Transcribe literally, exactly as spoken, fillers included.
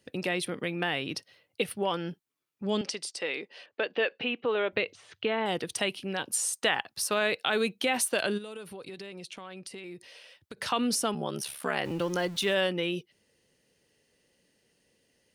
engagement ring made if one wanted to, but that people are a bit scared of taking that step. So I, I would guess that a lot of what you're doing is trying to become someone's friend on their journey